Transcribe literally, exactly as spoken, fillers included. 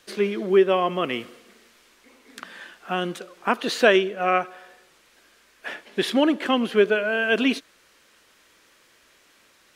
with our money. And I have to say, uh, this morning comes with uh, at least